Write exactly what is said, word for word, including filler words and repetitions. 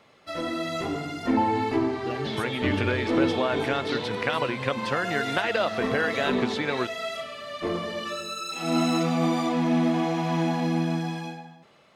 Bringing you today's best live concerts and comedy. Come turn your night up at Paragon Casino.